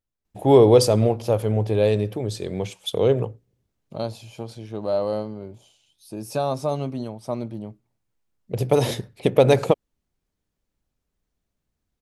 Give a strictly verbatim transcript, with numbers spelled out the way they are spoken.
Du coup, euh, ouais, ça monte, ça fait monter la haine et tout, mais c'est, moi, je trouve ça horrible, hein. Ouais, c'est sûr, c'est chaud. Bah ouais, mais c'est c'est un, c'est un opinion, c'est un opinion. Mais t'es pas, t'es pas d'accord?